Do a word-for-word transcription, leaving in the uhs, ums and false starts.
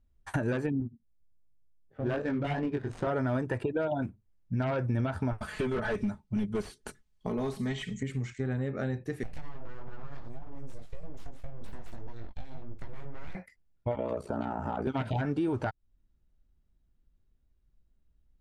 لازم اتفضل. لازم بقى نيجي في السهرة انا وانت كده، نقعد نمخمخ فيه براحتنا ونتبسط. خلاص ماشي، مفيش مشكلة، نبقى نتفق. خلاص انا هعزمك عندي وتعالى.